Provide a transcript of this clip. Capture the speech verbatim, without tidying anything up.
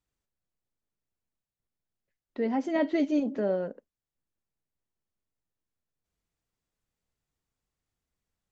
对，他现在最近的